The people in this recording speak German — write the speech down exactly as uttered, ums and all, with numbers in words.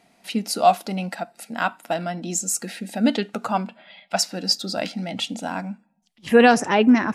viel zu oft in den Köpfen ab, weil man dieses Gefühl vermittelt bekommt. Was würdest du solchen Menschen sagen? Ich würde aus eigener